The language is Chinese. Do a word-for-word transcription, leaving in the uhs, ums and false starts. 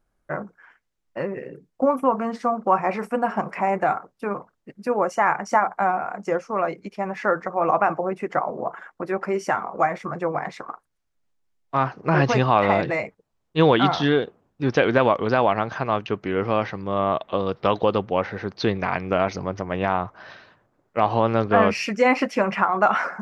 呃，工作跟生活还是分得很开的。就就我下下呃结束了一天的事儿之后，老板不会去找我，我就可以想玩什么就玩什么，啊，那还不会挺好的，太累。因为我一嗯直有在有在网有在网上看到，就比如说什么呃德国的博士是最难的，怎么怎么样，然后那嗯，个时间是挺长的。